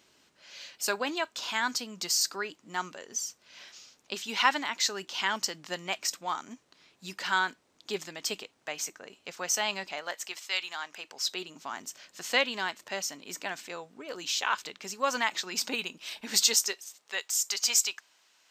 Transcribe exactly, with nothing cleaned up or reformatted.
So when you're counting discrete numbers, if you haven't actually counted the next one, you can't give them a ticket, basically. If we're saying, okay, let's give thirty-nine people speeding fines, the thirty-ninth person is going to feel really shafted because he wasn't actually speeding. It was just that statistic